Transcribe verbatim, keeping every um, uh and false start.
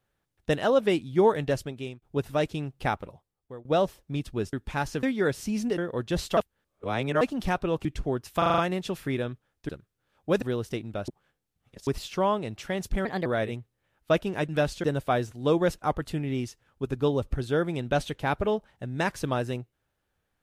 Then elevate your investment game with Viking Capital, where wealth meets wisdom through passive. Whether you're a seasoned investor or just starting, buying in Viking Capital towards financial freedom through them. Whether real estate investor with strong and transparent underwriting, Viking Investor identifies low-risk opportunities with the goal of preserving investor capital and maximizing